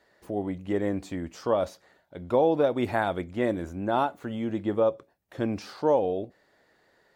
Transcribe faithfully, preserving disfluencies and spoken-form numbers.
Before we get into trust, a goal that we have, again, is not for you to give up control.